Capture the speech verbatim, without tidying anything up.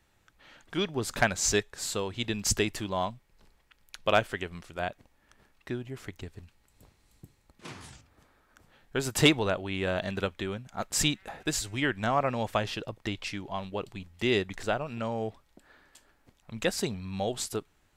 Good was kind of sick, so he didn't stay too long. But I forgive him for that. Good, you're forgiven. There's a table that we uh, ended up doing. Uh, see, this is weird. Now I don't know if I should update you on what we did, because I don't know. I'm guessing most of...